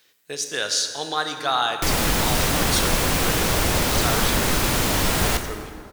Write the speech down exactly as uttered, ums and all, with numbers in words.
It's this: Almighty God,